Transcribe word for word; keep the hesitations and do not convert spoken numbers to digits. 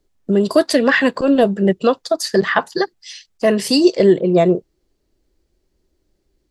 من كتر ما احنا كنا بنتنطط في الحفلة، كان في ال... ال- يعني